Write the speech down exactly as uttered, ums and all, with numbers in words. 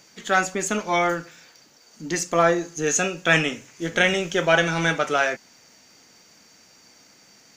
Transmission और डिस्प्लाइजेशन training, ये training के बारे में हमें बतलाया।